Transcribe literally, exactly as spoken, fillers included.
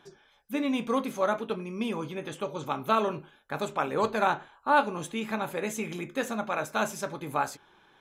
Δεν είναι η πρώτη φορά που το μνημείο γίνεται στόχος βανδάλων, καθώς παλαιότερα άγνωστοι είχαν αφαιρέσει γλυπτές αναπαραστάσεις από τη βάση.